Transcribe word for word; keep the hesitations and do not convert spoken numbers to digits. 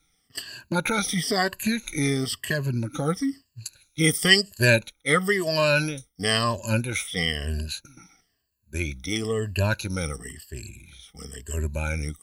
My trusty sidekick is Kevin McCarthy. Do you think that everyone now understands the dealer documentary fees when they go to buy a new